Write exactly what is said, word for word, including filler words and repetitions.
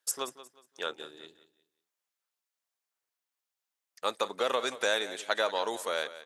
أصلًا؟ يعني أنت بتجرّب أنت يعني مش حاجة معروفة يعني.